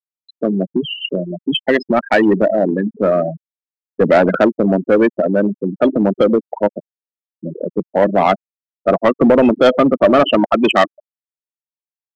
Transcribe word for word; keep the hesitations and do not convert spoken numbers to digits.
طب ما فيش ما فيش حاجة اسمها حي بقى اللي أنت تبقى دخلت المنطقة دي في أمان، أنت دخلت المنطقة دي في خطر، يبقى في الحوار ده عكس. أنت لو خرجت بره المنطقة فأنت في أمان عشان ما حدش عارفك.